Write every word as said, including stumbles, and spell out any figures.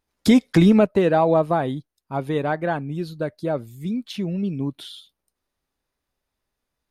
Que clima terá o Havaí? Haverá granizo daqui a vinte e um minutos.